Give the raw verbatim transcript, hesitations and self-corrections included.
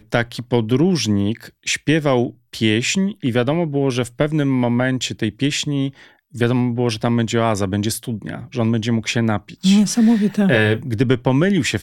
taki podróżnik śpiewał pieśń i wiadomo było, że w pewnym momencie tej pieśni wiadomo było, że tam będzie oaza, będzie studnia, że on będzie mógł się napić. Niesamowite. Gdyby pomylił się